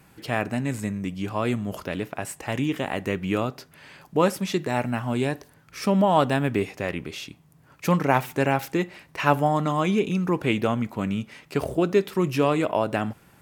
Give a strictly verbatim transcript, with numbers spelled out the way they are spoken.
کردن زندگی‌های مختلف از طریق ادبیات باعث میشه در نهایت شما آدم بهتری بشی، چون رفته رفته توانایی این رو پیدا میکنی که خودت رو جای آدم